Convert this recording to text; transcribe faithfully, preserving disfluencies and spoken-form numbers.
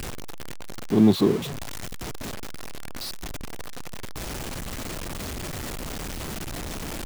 Vamos a ver.